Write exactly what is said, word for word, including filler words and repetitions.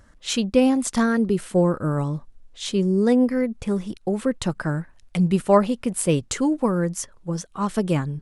She danced on before Earl. She lingered till he overtook her, and before he could say two words was off again.